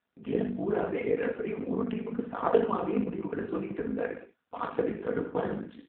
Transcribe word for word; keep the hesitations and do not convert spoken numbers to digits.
Game பூராவே referee மூணு டீமுக்கு சாதகமாகவே முடிவுகளை சொல்லிட்டு இருந்தாரு. பார்க்கவே கடுப்பா இருந்துச்சு.